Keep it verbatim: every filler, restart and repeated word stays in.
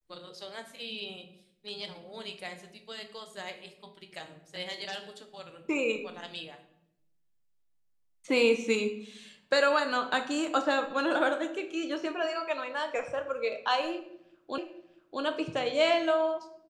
Cuando son así niñas únicas, ese tipo de cosas, es complicado. Se deja llevar mucho por, por Sí, las amigas. sí, sí. Pero bueno, aquí, o sea, bueno, la verdad es que aquí yo siempre digo que no hay nada que hacer porque hay un- una pista de hielo,